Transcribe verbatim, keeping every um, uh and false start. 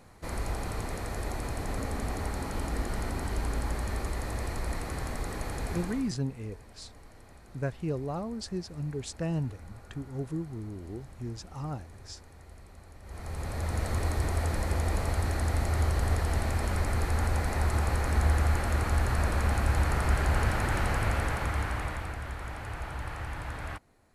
The reason is that he allows his understanding to overrule his eyes.